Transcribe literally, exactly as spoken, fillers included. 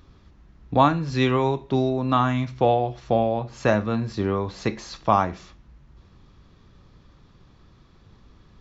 one zero two nine four four seven zero six five